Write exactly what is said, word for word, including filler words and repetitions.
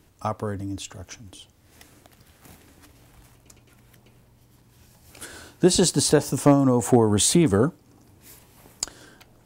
operating instructions. This is the Stethaphone oh four receiver.